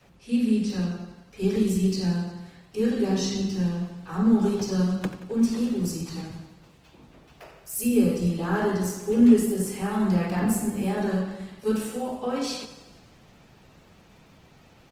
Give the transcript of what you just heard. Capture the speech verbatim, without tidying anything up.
Hiviter, Perisiter, Girgashiter, Amoriter und Jebusiter. Siehe, die Lade des Bundes des Herrn der ganzen Erde wird vor euch